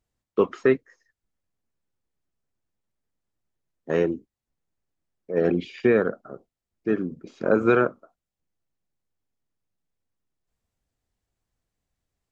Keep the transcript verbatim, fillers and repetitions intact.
توب ستة. حلو. الفرقة تلبس أزرق.